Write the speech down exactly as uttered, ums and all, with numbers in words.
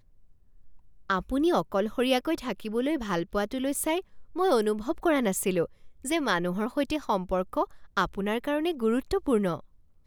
আপুনি অকলশৰীয়াকৈ থাকিবলৈ ভাল পোৱাটোলৈ চাই মই অনুভৱ কৰা নাছিলো যে মানুহৰ সৈতে সম্পৰ্ক আপোনাৰ কাৰণে গুৰুত্বপূৰ্ণ।